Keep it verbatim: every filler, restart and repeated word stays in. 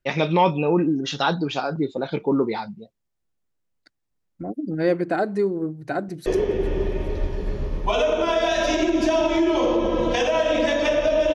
احنا بنقعد نقول مش هتعدي مش هتعدي، وفي الاخر كله بيعدي يعني. ما هي بتعدي وبتعدي بس. ولما يأتي تأويله كذلك كذب